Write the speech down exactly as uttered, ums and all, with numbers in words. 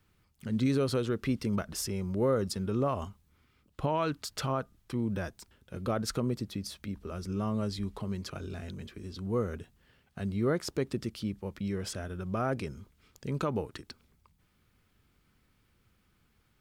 And Jesus was repeating back the same words in the law. Paul taught through that, that God is committed to his people as long as you come into alignment with his word. And you're expected to keep up your side of the bargain. Think about it.